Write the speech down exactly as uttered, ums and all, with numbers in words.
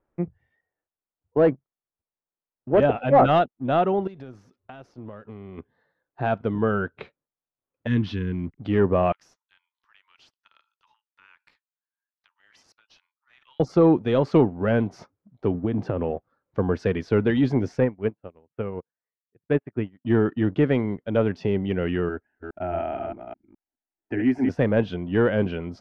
Like, what yeah, the fuck? And not not only does Aston Martin have the Merc engine, gearbox, and pretty much the, the whole back, the rear suspension. They also they also rent the wind tunnel from Mercedes, so they're using the same wind tunnel. So it's basically you're you're giving another team, you know, your uh, they're using the same engine, your engines,